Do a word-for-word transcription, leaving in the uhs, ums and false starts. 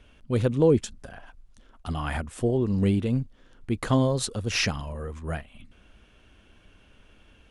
We had loitered there, and I had fallen reading because of a shower of rain.